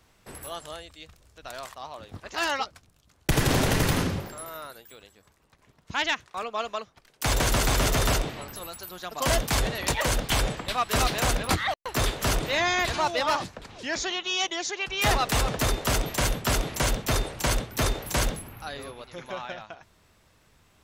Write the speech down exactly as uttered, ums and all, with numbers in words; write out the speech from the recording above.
头上头上一滴，再打药，打好了。哎，跳下来了！啊，能救能救。爬一下，马路马路马路。这种人正中枪法。远点远点，别怕别怕别怕别怕，别怕别怕，你是世界第一，你是世界第一！别怕别怕。哎呦我的妈呀！